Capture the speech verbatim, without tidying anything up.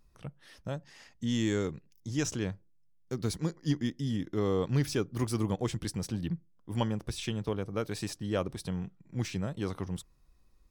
Да? И если... То есть мы, и, и, и, э, мы все друг за другом очень пристально следим в момент посещения туалета, да, то есть если я, допустим, мужчина, я захожу